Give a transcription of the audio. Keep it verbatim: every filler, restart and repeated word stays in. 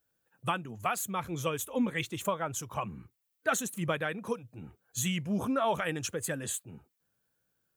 wann du was machen sollst, um richtig voranzukommen. Das ist wie bei deinen Kunden. Sie buchen auch einen Spezialisten.